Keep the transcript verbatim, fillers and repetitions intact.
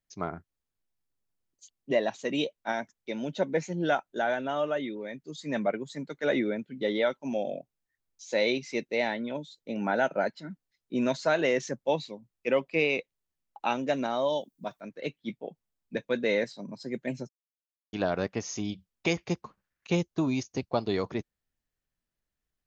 Ma. de la Serie A, que muchas veces la, la ha ganado la Juventus. Sin embargo, siento que la Juventus ya lleva como seis siete años en mala racha y no sale de ese pozo. Creo que han ganado bastante equipo después de eso. No sé qué piensas. Y la verdad que sí. ¿Qué, qué, qué tuviste cuando yo